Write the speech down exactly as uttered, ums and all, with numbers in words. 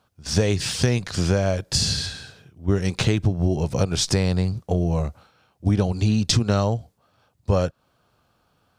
they think that we're incapable of understanding or we don't need to know. But